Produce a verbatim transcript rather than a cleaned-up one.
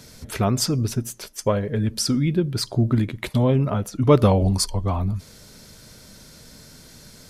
Die Pflanze besitzt zwei ellipsoide bis kugelige Knollen als Überdauerungsorgane.